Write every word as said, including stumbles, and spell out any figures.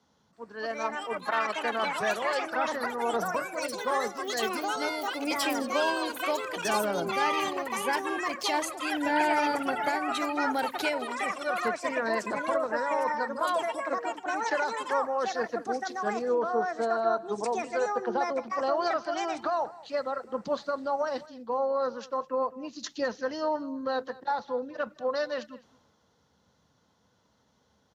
Подредена отбраната на Беро и страшно разбъркване с гол един на един. Много комичен гол, топката се удари в задните части на Натанджело Маркело. Се на първа грана от малко такъв вчера това можеше да се получи. Салидо с добро виждане в наказателното поле. Удара Салидо с гол. Хебър допусна много ефтин гол, защото нисичкия Салидо така се умира поне между